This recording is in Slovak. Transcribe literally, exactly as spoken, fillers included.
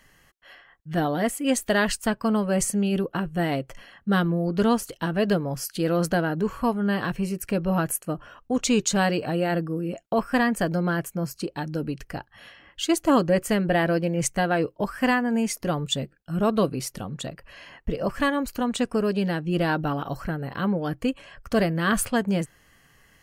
Veles je strážca konov vesmíru a véd, má múdrosť a vedomosti, rozdáva duchovné a fyzické bohatstvo, učí čary a jarguje, ochranca domácnosti a dobytka. šiesteho decembra rodiny stavajú ochranný stromček, rodový stromček. Pri ochrannom stromčeku rodina vyrábala ochranné amulety, ktoré následne